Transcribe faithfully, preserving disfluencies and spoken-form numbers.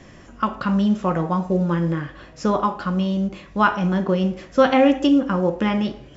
upcoming for the one whole month lah. So upcoming what am I going, so everything I will plan it